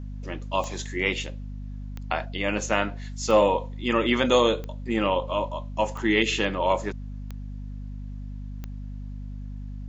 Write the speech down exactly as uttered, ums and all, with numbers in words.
of his creation. Uh, you understand? So, you know, even though, you know, of, of creation or of his